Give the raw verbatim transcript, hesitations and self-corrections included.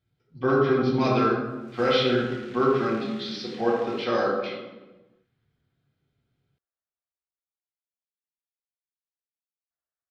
Bertrand's mother pressured Bertrand to support the charge.